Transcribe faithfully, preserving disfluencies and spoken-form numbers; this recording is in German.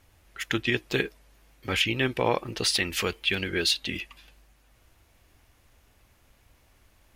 Studierte Maschinenbau an der Stanford University.